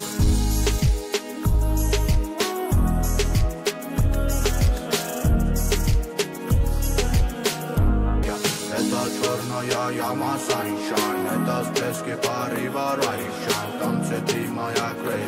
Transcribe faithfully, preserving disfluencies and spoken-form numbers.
Я маса sunshine, это всплески порыва райшан, там цветы моя крейзи.